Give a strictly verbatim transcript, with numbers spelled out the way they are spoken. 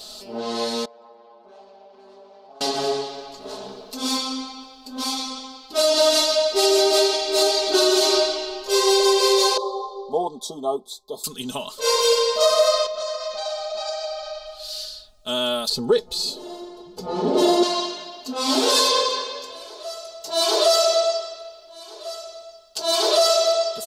More than two notes, definitely not. Uh, some rips. The